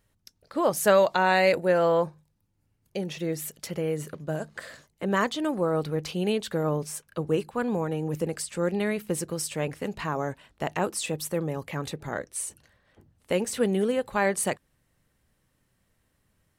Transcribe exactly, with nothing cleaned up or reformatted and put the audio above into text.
Cool. So I will introduce today's book. Imagine a world where teenage girls awake one morning with an extraordinary physical strength and power that outstrips their male counterparts. Thanks to a newly acquired sex...